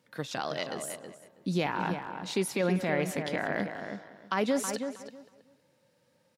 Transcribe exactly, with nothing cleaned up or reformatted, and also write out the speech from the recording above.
Chrishell is. is. Yeah. yeah. She's feeling she's very feeling secure. Very secure. I just, I just